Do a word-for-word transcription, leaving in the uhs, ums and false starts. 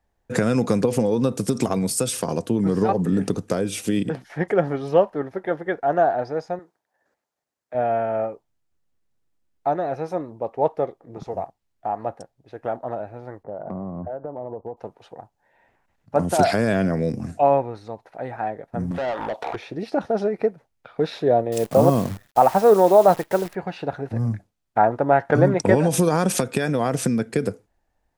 كمان وكان طرف الموضوع ده انت تطلع على المستشفى على طول من الرعب بالظبط. اللي انت كنت عايش فيه. الفكرة بالظبط، والفكرة فكرة أنا أساسا آه أنا أساسا بتوتر بسرعة عامة. بشكل عام أنا أساسا اه. كآدم أنا بتوتر بسرعة. اه في فأنت الحياة يعني عموما. اه بالظبط في أي حاجة، فأنت مم. ما تخشليش دخلة زي كده. خش يعني طالما اه. على حسب الموضوع اللي هتتكلم فيه، خش اه. دخلتك. يعني أنت ما اه هتكلمني هو كده. المفروض عارفك يعني وعارف انك كده.